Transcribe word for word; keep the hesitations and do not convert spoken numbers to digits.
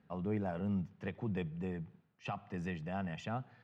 al doilea rând trecut de, de șaptezeci de ani așa,